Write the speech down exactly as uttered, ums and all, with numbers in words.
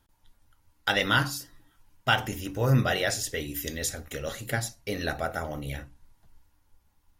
Además, participó en varias expediciones arqueológicas en la Patagonia.